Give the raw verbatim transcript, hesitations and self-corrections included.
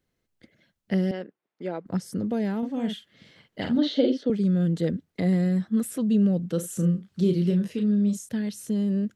Eee, ya, aslında bayağı var. Eee, ama şey sorayım önce, eee, nasıl bir moddasın? Gerilim filmi mi istersin?